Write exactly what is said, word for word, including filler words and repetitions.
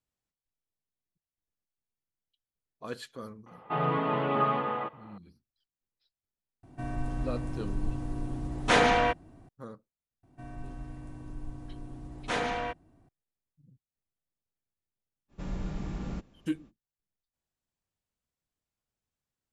Aç karnına. Hmm. Latte olur. Ha. Süt,